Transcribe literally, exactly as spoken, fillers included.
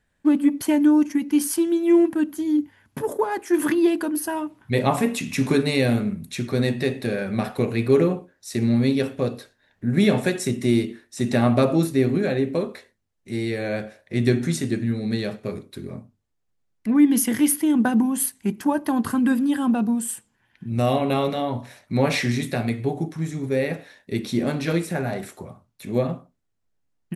Jouer du piano, tu étais si mignon, petit. Pourquoi tu vrillais comme ça? Mais en fait, tu, tu connais, euh, tu connais peut-être euh, Marco Rigolo, c'est mon meilleur pote. Lui, en fait, c'était, c'était un babos des rues à l'époque, et, euh, et depuis, c'est devenu mon meilleur pote, tu vois. Oui, mais c'est resté un babos. Et toi, t'es en train de devenir un babos. Non, non, non. Moi, je suis juste un mec beaucoup plus ouvert et qui enjoy sa life, quoi. Tu vois?